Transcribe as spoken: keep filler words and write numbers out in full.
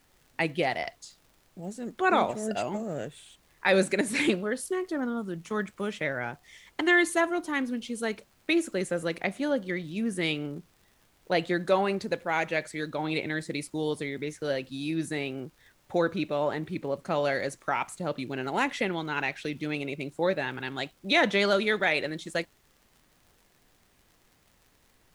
I get it. Wasn't but also George Bush. I was gonna say we're smack dab in the middle of the George Bush era, and there are several times when she's like, basically says like, I feel like you're using, like you're going to the projects, or you're going to inner city schools, or you're basically like using poor people and people of color as props to help you win an election while not actually doing anything for them. And I'm like, yeah, J-Lo, you're right. And then she's like,